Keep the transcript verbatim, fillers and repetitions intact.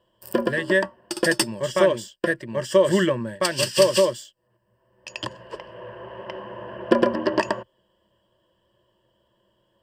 Λέγε. Έτοιμος. Ορθός. Έτοιμος. Ορθός. Βούλομαι. Πάνω. Ορθός.